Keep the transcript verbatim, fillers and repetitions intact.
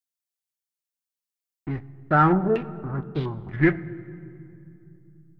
is sounded like a drip